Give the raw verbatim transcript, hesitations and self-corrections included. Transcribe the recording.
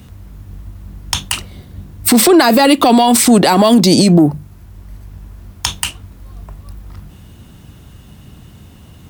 Fufu na very common food among the Igbo.